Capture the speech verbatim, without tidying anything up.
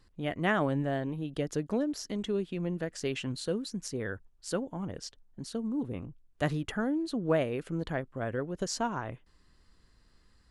Yet now and then he gets a glimpse into a human vexation so sincere, so honest, and so moving, that he turns away from the typewriter with a sigh.